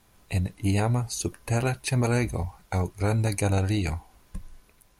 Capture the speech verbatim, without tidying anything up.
En iama subtera ĉambrego aŭ granda galerio.